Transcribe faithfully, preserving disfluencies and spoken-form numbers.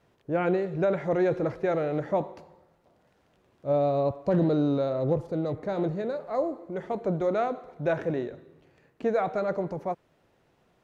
يعني لنا حرية الاختيار أن نحط طقم غرفة النوم كامل هنا أو نحط الدولاب داخلية. كذا أعطيناكم تفاصيل